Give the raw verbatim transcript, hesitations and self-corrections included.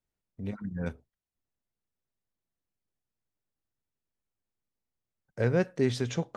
Yani evet de işte çok